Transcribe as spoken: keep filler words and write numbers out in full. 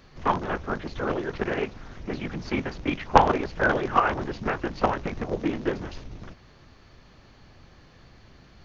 from that purchased earlier today. As you can see, the speech quality is fairly high with this method, so I think that we'll be in business.